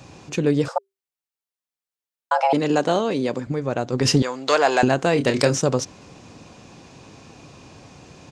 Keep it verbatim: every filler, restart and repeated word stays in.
Chulo y es bien enlatado y ya pues muy barato, qué sé yo, un dólar la lata y te alcanza a pasar